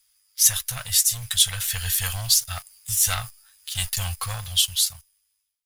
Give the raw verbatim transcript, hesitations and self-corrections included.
Certains estiment que cela fait référence à Isa qui était encore dans son sein.